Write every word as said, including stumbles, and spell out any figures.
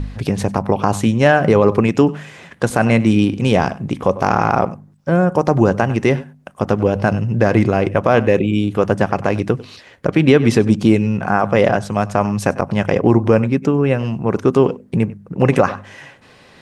bikin setup lokasinya ya, walaupun itu kesannya di ini ya di kota eh, kota buatan gitu ya, kota buatan dari lain apa dari kota Jakarta gitu, tapi dia bisa bikin apa ya semacam setupnya kayak urban gitu yang menurutku tuh ini unik lah.